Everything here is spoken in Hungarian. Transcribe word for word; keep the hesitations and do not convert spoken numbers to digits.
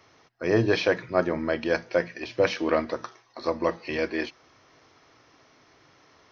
A jegyesek nagyon megijedtek, és besurrantak az ablakmélyedésbe.